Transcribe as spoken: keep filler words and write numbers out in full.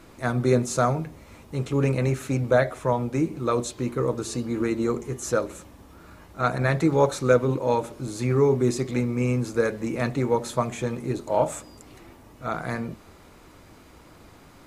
ambient sound, including any feedback from the loudspeaker of the C B radio itself. Uh, an anti-vox level of zero basically means that the anti-vox function is off, uh, and